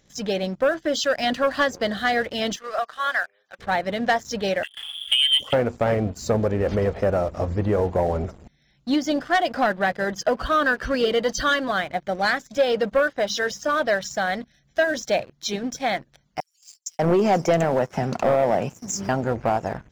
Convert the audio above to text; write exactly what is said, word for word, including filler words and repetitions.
Investigating, Burfisher and her husband hired Andrew O'Connor, a private investigator. Trying to find somebody that may have had a, a video going. Using credit card records, O'Connor created a timeline of the last day the Burfishers saw their son, Thursday, June tenth. And we had dinner with him early, his younger brother.